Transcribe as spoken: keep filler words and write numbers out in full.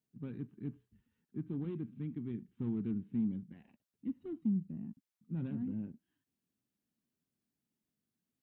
but it's it's it's a way to think of it so it doesn't seem as bad. It still seems bad. No, that's right? bad.